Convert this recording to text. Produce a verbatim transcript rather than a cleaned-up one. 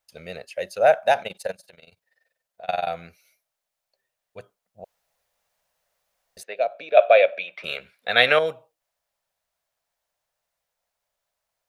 the minutes, right? So that that made sense to me. Um, with they got beat up by a B team, and I know